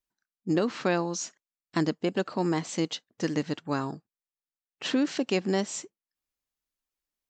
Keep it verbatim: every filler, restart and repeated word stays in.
no frills, and a biblical message delivered well. True forgiveness